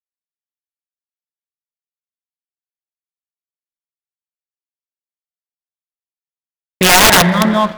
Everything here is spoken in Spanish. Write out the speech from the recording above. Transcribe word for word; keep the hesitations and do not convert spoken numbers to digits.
Claro, no, no,